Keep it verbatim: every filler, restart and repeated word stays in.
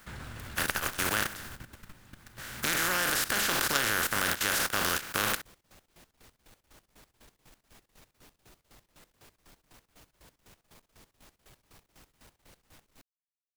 That's how he went. He derived a special pleasure from a just public vote.